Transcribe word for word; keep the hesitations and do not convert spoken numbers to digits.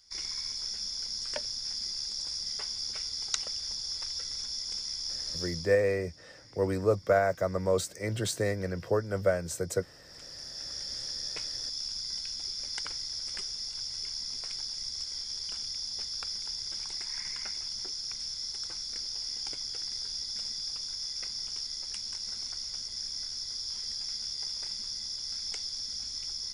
Every day where we look back on the most interesting and important events that took